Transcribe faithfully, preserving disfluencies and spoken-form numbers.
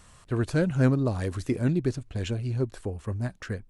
To return home alive was the only bit of pleasure he hoped for from that trip.